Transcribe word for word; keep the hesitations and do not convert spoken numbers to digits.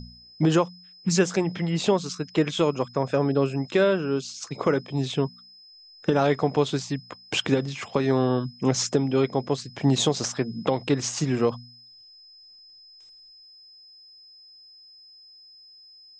Mais genre, si ça serait une punition, ce serait de quelle sorte? Genre, t'es enfermé dans une cage, euh, ce serait quoi la punition? Et la récompense aussi, p- parce qu'il a dit, je croyais en un système de récompense et de punition, ça serait dans quel style, genre?